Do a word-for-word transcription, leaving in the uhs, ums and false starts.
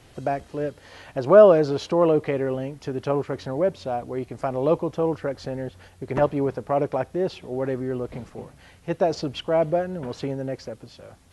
the backflip, as well as a store locator link to the Total Truck Center website where you can find a local Total Truck Centers who can help you with a product like this or whatever you're looking for. Hit that subscribe button and we'll see you in the next episode.